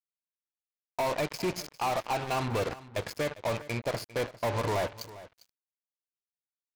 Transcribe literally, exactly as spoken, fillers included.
All exits are unnumbered except on interstate overlaps.